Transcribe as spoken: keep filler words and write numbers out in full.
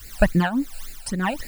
But now, tonight,